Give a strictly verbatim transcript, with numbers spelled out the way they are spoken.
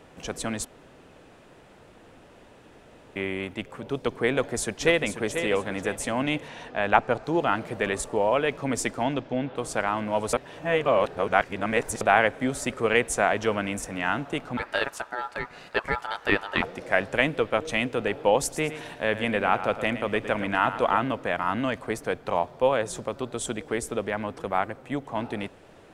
associazioni di tutto quello che succede in queste organizzazioni, eh, l'apertura anche delle scuole. Come secondo punto sarà un nuovo dare più sicurezza ai giovani insegnanti. Come il trenta per cento dei posti eh, viene dato a tempo determinato anno per anno e questo è troppo e soprattutto su di questo dobbiamo trovare più continuità.